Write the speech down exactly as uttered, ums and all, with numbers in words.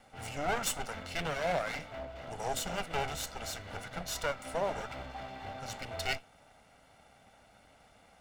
Viewers with a keener eye will also have noticed that a significant step forward has been taken.